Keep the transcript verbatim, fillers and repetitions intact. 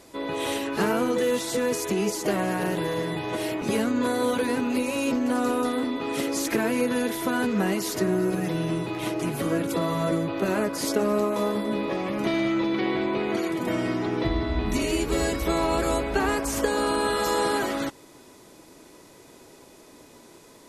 Aldurslaust í stare, jammer om die naam. Skrywer van my storie, die woord waarop ek staan. Die woord waarop ek staan.